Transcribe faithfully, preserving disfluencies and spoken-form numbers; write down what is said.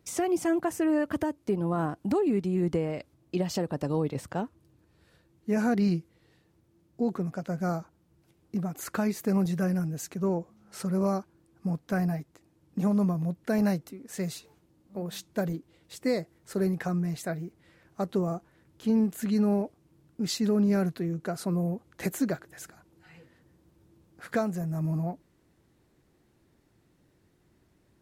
実際に参加する方っていうのはどういう理由でいらっしゃる方が多いですか？やはり多くの方が今使い捨ての時代なんですけど、それはもったいない、日本の馬はもったいないという精神を知ったりしてそれに感銘したり、あとは金継ぎの後ろにあるというかその哲学ですか、はい、不完全なもの